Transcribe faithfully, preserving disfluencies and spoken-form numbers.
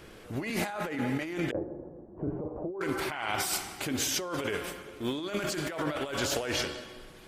We have a mandate to support and pass conservative, limited government legislation.